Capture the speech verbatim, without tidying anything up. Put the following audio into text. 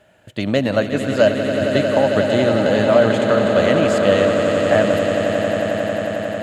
fifteen million, like this is a big corporate deal in Irish terms by any scale. Um,